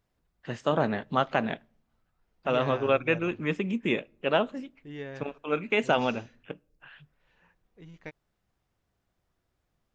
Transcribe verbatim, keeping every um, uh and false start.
Restoran ya, makan ya. Kalau Iya, sama keluarga benar. dulu biasa gitu ya. Kenapa sih? Iya. Sama keluarga kayak sama Terus dah. ih kayak